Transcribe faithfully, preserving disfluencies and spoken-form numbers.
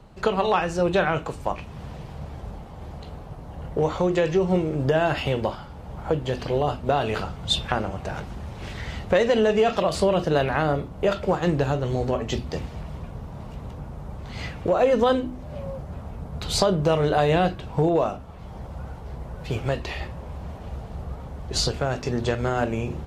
يذكرها الله عز وجل على الكفار. وحججهم داحضة، حجة الله بالغة سبحانه وتعالى. فإذا الذي يقرأ سورة الأنعام يقوى عند هذا الموضوع جدا. وأيضا تصدر الآيات هو في مدح بصفات الجمال